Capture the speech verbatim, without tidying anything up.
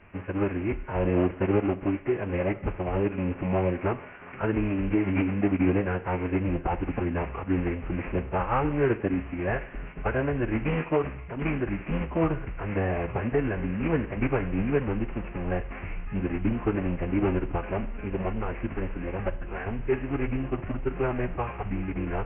Server இருக்குது. அதில் ஒரு சர்வரில் போயிட்டு அந்த எலைட் பச மாதிரி நீங்கள் சும்மாவும் இருக்கலாம். அது நீங்கள் இங்கே இந்த வீடியோவில் நான் தாக்குறதே நீங்கள் பார்த்துட்டு போயிடலாம் அப்படின்ற இன்ஃபர்மேஷன். இப்போ ஆளுங்களோட தெரிவிச்சுக்கல. பட் ஆனால் இந்த ரிடீம் கோட் தம்பி இந்த ரிடீம் கோடு அந்த பண்டல் அந்த ஈவெண்ட் கண்டிப்பாக இந்த ஈவெண்ட் வந்துச்சு வச்சுக்கோங்களேன். இந்த ரிடீம் கோடை நீங்கள் கண்டிப்பாக வந்துட்டு பார்க்கலாம். இது மட்டும் நான் அச்சீவ் பண்ணி சொல்லிடுறேன். பட் ரேம்பேஜுக்கு ரிடீம் கோட் கொடுத்துருக்கலாமேப்பா அப்படின்னு கேட்டிங்கன்னா